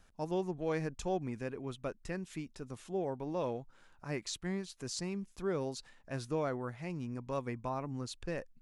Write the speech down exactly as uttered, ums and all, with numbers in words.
Although the boy had told me that it was but ten feet to the floor below, I experienced the same thrills as though I were hanging above a bottomless pit.